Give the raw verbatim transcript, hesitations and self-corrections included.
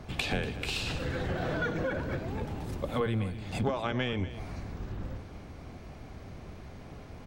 cake. What do you mean? Well, I mean...